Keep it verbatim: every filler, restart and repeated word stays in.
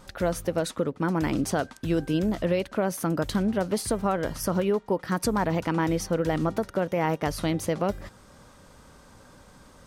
Cross दिवसको रूपमा मनाइन्छ। यो दिन रेड क्रस संगठन र विश्वभर सहयोगको खाँचोमा रहेका मानिसहरूलाई मद्दत गर्दै आएका स्वयंसेवक